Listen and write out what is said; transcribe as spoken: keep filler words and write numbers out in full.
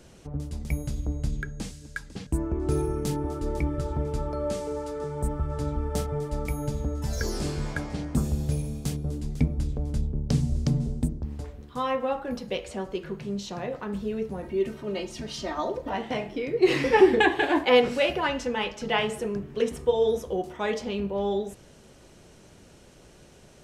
Hi, welcome to Beck's Healthy Cooking Show. I'm here with my beautiful niece Rochelle. Hi, thank you. And we're going to make today some bliss balls or protein balls.